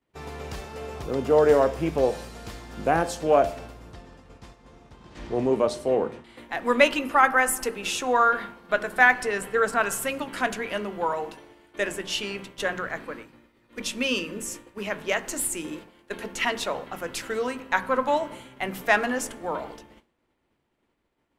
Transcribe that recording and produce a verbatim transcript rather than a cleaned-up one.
the majority of our people, that's what will move us forward. We're making progress, to be sure, but the fact is there is not a single country in the world that has achieved gender equity, which means we have yet to see the potential of a truly equitable and feminist world.